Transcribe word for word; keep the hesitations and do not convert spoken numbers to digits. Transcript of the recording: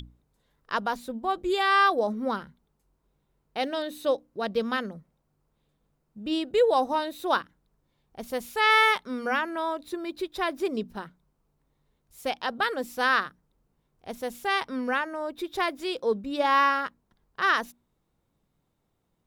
Abasobɔ biara wɔ ho a, ɛno nso wɔde ma no. Biribi wɔ hɔ nso a, ɛsɛ sɛ mmara no tumi twitwa gye nnipa. Sɛ ɛba no saa a, ɛsɛ sɛ mmara no twitwa gye obiara a